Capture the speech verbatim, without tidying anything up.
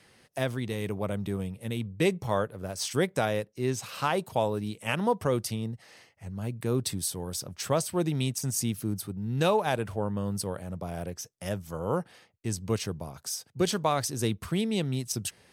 every day to what I'm doing. And a big part of that strict diet is high quality animal protein and my go-to source of trustworthy meats and seafoods with no added hormones or antibiotics ever is ButcherBox. ButcherBox is a premium meat subscription